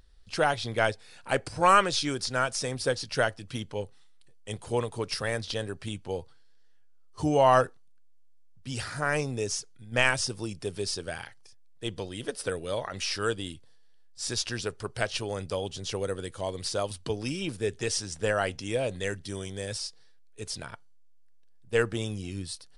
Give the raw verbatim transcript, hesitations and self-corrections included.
Attraction, guys. I promise you it's not same-sex attracted people and quote-unquote transgender people who are behind this massively divisive act. They believe it's their will. I'm sure the Sisters of Perpetual Indulgence or whatever they call themselves believe that this is their idea and they're doing this. It's not. They're being used